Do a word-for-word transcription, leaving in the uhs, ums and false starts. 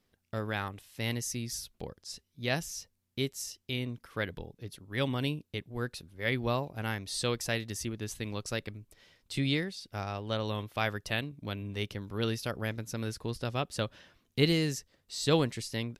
around fantasy sports. Yes, it's incredible. It's real money. It works very well, and I'm so excited to see what this thing looks like in two years, uh, let alone five or ten, when they can really start ramping some of this cool stuff up. So it is so interesting.